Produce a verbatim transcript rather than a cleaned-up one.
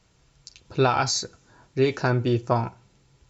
Plus, they can be fun.